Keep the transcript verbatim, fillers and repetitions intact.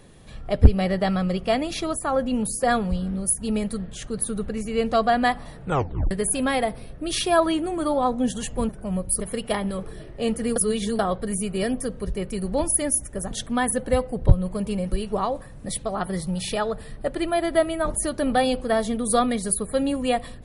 A primeira-dama americana encheu a sala de emoção e, no seguimento do discurso do presidente Obama, não. da cimeira, Michelle enumerou alguns dos pontos como uma pessoa africana. Entre os, o julga ao presidente por ter tido o bom senso de casais que mais a preocupam no continente igual. Nas palavras de Michelle, a primeira-dama enalteceu também a coragem dos homens da sua família,